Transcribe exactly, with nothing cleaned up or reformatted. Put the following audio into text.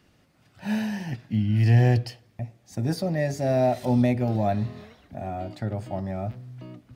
Eat it. So this one is uh, Omega one uh, turtle formula.